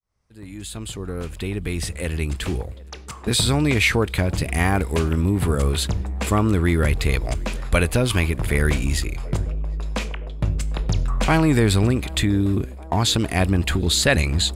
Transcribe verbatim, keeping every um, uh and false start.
To use some sort of database editing tool. This is only a shortcut to add or remove rows from the rewrite table, but it does make it very easy. Finally, there's a link to awesome admin tool settings